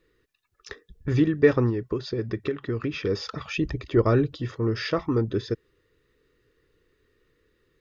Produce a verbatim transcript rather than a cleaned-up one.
Villebernier possède quelques richesses architecturales qui font le charme de cette commune.